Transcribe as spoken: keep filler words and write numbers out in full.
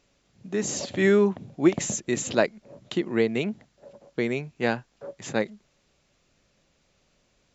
This few weeks is like keep raining raining yeah it's like